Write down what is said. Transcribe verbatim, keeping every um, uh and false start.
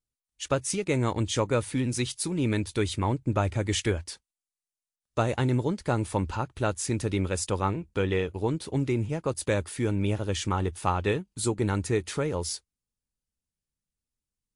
Spaziergänger und Jogger fühlen sich zunehmend durch Mountainbiker gestört. Bei einem Rundgang vom Parkplatz hinter dem Restaurant Bölle rund um den Herrgottsberg führen mehrere schmale Pfade, sogenannte Trails.